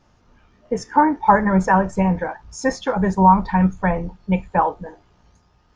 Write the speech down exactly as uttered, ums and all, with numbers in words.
His current partner is Alexandra, sister of his longtime friend Nick Feldman.